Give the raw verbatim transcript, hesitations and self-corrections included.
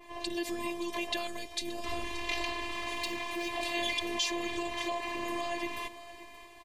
Delivery will be direct to your home. Take great care to ensure your clock will arrive in